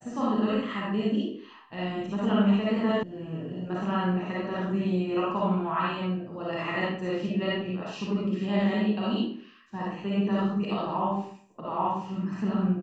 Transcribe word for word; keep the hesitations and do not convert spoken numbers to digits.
توصل لدرجة حددي. آه، انت مثلا محتاجة كده، م- مثلا محتاجة تاخدي رقم معين، ولا الحاجات في بلاد بيبقى الشوبينج فيها غالي قوي، فهتحتاجي تاخدي أضعاف أضعاف مثلا